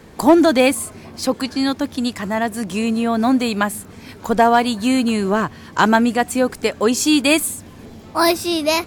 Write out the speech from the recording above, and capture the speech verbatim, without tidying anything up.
今度です。食事の時に必ず牛乳を飲んでいます。こだわり牛乳は甘みが強くて美味しいです。美味しいです。